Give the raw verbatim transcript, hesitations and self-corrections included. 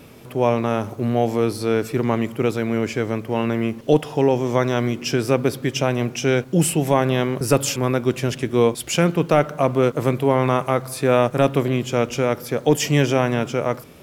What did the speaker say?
Aktualne umowy z firmami, które zajmują się ewentualnymi odholowywaniami, czy zabezpieczaniem, czy usuwaniem zatrzymanego ciężkiego sprzętu, tak aby ewentualna akcja ratownicza, czy akcja odśnieżania, czy akcja